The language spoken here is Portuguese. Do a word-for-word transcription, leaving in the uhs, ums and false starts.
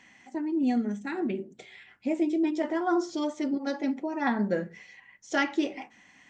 essa menina, sabe. Recentemente até lançou a segunda temporada, só que